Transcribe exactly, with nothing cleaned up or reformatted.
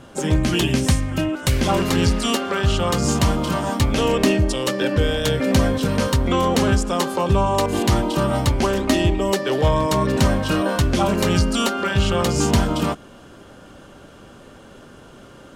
increase. Life is too precious, no need to dey beg. No waste time for love when e no dey work. Life is too precious.